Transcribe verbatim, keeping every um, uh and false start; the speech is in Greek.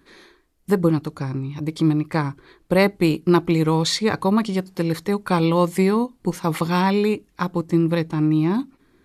Δεν μπορεί να το κάνει αντικειμενικά. Πρέπει να πληρώσει ακόμα και για το τελευταίο καλώδιο που θα βγάλει από την Βρετανία